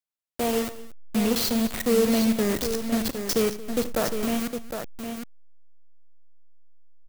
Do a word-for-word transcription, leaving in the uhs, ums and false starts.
Mission crew members, conducted department, department.